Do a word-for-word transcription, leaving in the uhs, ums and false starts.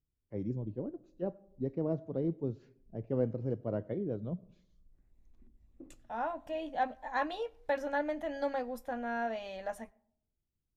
Paracaidismo. Dije, bueno, pues ya, ya que vas por ahí, pues hay que aventarse de paracaídas, ¿no? Ah, ok. A, a mí personalmente no me gusta nada de las